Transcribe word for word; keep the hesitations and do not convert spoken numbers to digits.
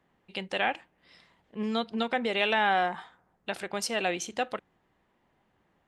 que enterar. No, no cambiaría la, la frecuencia de la visita porque